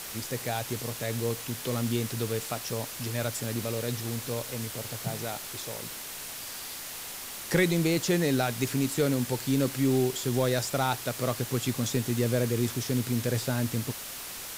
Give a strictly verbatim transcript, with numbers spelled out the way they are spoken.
distecati e proteggo tutto l'ambiente dove faccio generazione di valore aggiunto e mi porto a casa i soldi. Credo invece nella definizione un pochino più, se vuoi, astratta, però che poi ci consente di avere delle discussioni più interessanti, un po'